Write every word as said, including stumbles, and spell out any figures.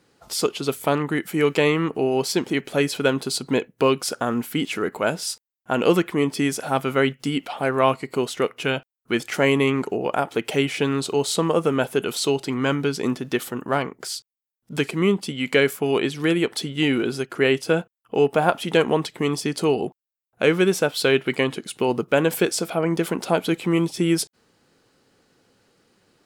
such as a fan group for your game, or simply a place for them to submit bugs and feature requests, and other communities have a very deep hierarchical structure with training or applications or some other method of sorting members into different ranks. The community you go for is really up to you as the creator, or perhaps you don't want a community at all. Over this episode, we're going to explore the benefits of having different types of communities,